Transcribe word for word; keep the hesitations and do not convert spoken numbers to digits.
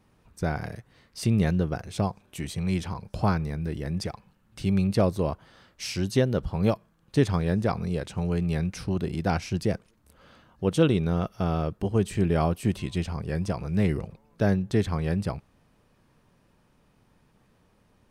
在新年的晚上举行了一场跨年的演讲，题名叫做《时间的朋友》。这场演讲呢，也成为年初的一大事件。我这里呢，呃，不会去聊具体这场演讲的内容，但这场演讲